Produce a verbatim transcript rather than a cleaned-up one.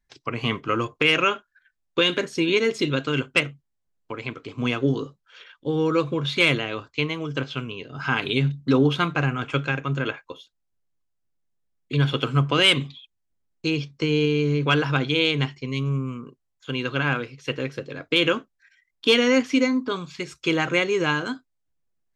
Por ejemplo, los perros pueden percibir el silbato de los perros, por ejemplo, que es muy agudo. O los murciélagos tienen ultrasonido, ajá, y ellos lo usan para no chocar contra las cosas. Y nosotros no podemos. Este, igual las ballenas tienen sonidos graves, etcétera, etcétera. Pero quiere decir entonces que la realidad